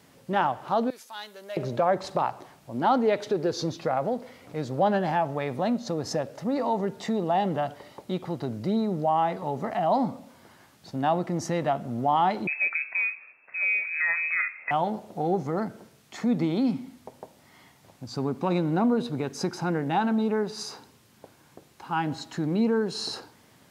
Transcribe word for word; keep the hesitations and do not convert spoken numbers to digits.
Now, how do we find the next dark spot? Well, now the extra distance traveled is one and a half wavelengths, so we set three over two lambda equal to dy over L. So now we can say that y equals L over two d. And so we plug in the numbers, we get six hundred nanometers times two meters